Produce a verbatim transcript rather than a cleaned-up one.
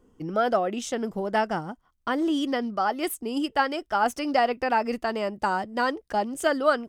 ಸಿನ್ಮಾದ್ ಆಡಿಷನ್‌ಗ್ ಹೋದಾಗ ಅಲ್ಲಿ ನನ್ ಬಾಲ್ಯದ್ ಸ್ನೇಹಿತನೇ ಕಾಸ್ಟಿಂಗ್ ಡೈರೆಕ್ಟರ್ ಆಗಿರ್ತಾನೆ ಅಂತ ನಾನ್ ಕನ್ಸಲ್ಲೂ ಅನ್ಕೊಂಡಿರ್ಲಿಲ್ಲ.